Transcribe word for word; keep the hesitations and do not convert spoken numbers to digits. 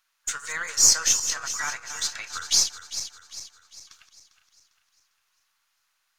for various social democratic newspapers.